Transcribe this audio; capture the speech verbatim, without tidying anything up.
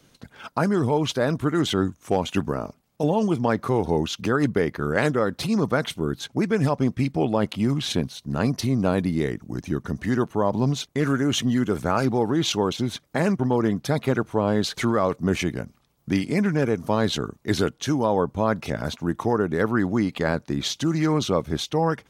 I'm your host and producer, Foster Brown. Along with my co-host, Gary Baker, and our team of experts, we've been helping people like you since nineteen ninety-eight with your computer problems, introducing you to valuable resources, and promoting tech enterprise throughout Michigan. The Internet Advisor is a two-hour podcast recorded every week at the studios of historic